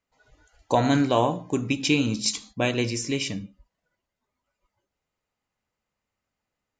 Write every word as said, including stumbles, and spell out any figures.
Common law could be changed by legislation.